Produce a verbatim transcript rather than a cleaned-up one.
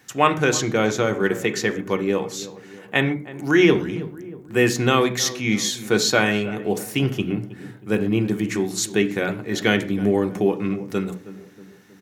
If one person goes over, it affects everybody else. And really, there's no excuse for saying or thinking that an individual speaker is going to be more important than the